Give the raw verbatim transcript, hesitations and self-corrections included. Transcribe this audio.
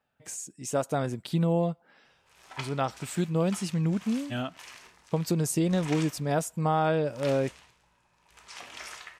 Ich saß damals im Kino und so nach gefühlt neunzig Minuten ja. kommt so eine Szene, wo sie zum ersten Mal äh,